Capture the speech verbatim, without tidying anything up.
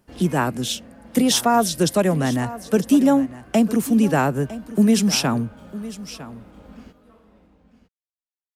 idades. Três fases da história humana partilham, em profundidade, o mesmo chão.